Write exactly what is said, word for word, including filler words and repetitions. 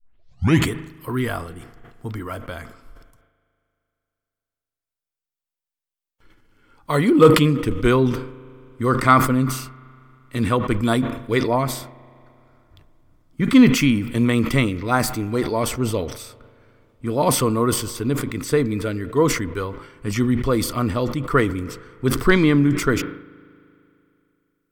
Make it a reality. We'll be right back. Are you looking to build your confidence and help ignite weight loss? You can achieve and maintain lasting weight loss results. You'll also notice a significant savings on your grocery bill as you replace unhealthy cravings with premium nutrition.